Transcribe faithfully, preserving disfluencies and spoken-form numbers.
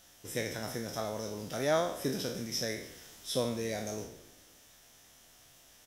que están haciendo esta labor de voluntariado, ciento setenta y seis son de Andaluz.